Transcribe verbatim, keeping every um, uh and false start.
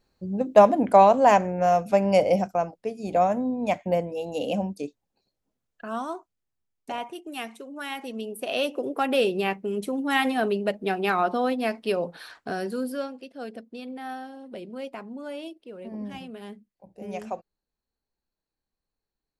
Lúc đó mình có làm ờ, văn nghệ hoặc là một cái gì đó nhạc nền nhẹ nhẹ không chị? Có, bà thích nhạc Trung Hoa thì mình sẽ cũng có để nhạc Trung Hoa, nhưng mà mình bật nhỏ nhỏ thôi, nhạc kiểu ờ, du dương cái thời thập niên uh, bảy mươi tám mươi ấy, kiểu đấy Ừ. cũng hay mà. Ok, Ừ. nhạc học